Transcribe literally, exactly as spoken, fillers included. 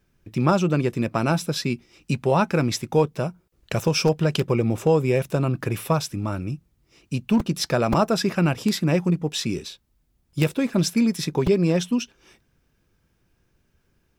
ετοιμάζονταν για την Επανάσταση υπό άκρα μυστικότητα, καθώς όπλα και πολεμοφόδια έφταναν κρυφά στη Μάνη, οι Τούρκοι της Καλαμάτας είχαν αρχίσει να έχουν υποψίες. Γι' αυτό είχαν στείλει τις οικογένειές τους